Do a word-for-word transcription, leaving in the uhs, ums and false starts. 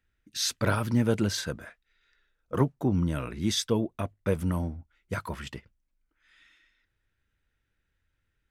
správně vedle sebe. Ruku měl jistou a pevnou, jako vždy.